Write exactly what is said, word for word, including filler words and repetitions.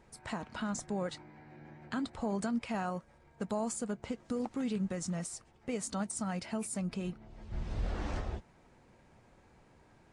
Pet Passport, and Paul Dunkell, the boss of a pit bull breeding business based outside Helsinki.